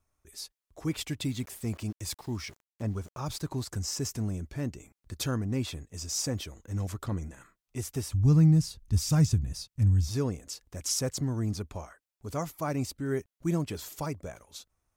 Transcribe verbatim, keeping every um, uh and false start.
Quick strategic thinking is crucial, and with obstacles consistently impending, determination is essential in overcoming them. It's this willingness, decisiveness, and resilience that sets Marines apart. With our fighting spirit, we don't just fight battles,